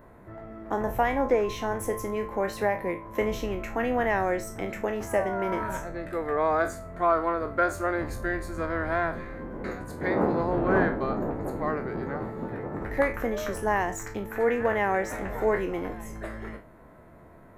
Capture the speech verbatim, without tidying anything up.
On the final day, Sean sets a new course record, finishing in twenty-one hours and twenty-seven minutes. I think overall, that's probably one of the best running experiences I've ever had. It's painful the whole way, but it's part of it, you know? Kurt finishes last in forty-one hours and forty minutes.